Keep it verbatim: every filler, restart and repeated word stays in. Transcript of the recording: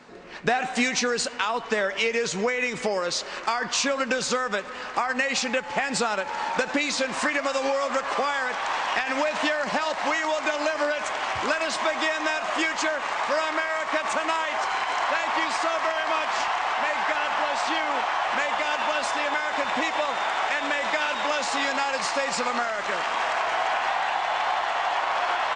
That future is out there. It is waiting for us. Our children deserve it. Our nation depends on it. The peace and freedom of the world require it. And with your help, we will deliver it. Let us begin that future for America tonight. Thank you so very much. May God bless you. May God bless the American people. And may God bless the United States of America.